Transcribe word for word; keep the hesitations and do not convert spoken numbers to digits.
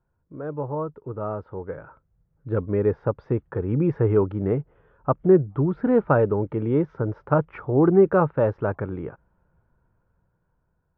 मैं बहुत उदास हो गया जब मेरे सबसे करीबी सहयोगी ने अपने दूसरे फायदों के लिए संस्था छोड़ने का फैसला कर लिया।